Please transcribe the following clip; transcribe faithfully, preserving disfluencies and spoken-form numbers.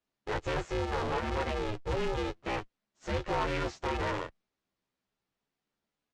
夏休みが終わるまでに公園に行って、スイカ割りをしたいな。